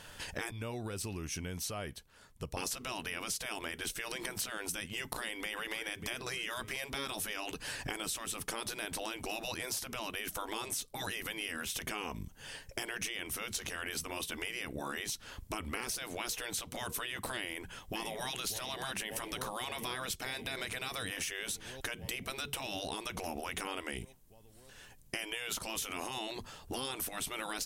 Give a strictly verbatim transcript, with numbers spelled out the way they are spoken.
and no resolution in sight. The possibility of a stalemate is fueling concerns that Ukraine may remain a deadly European battlefield and a source of continental and global instability for months or even years to come. Energy and food security is the most immediate worries, but massive Western support for Ukraine, while the world is still emerging from the coronavirus pandemic and other issues, could deepen the toll on the global economy. In news closer to home, law enforcement arrested